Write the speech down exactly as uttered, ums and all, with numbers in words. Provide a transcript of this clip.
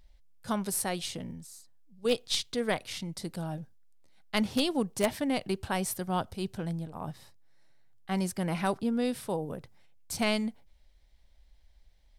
conversations, which direction to go. And he will definitely place the right people in your life and is going to help you move forward. ten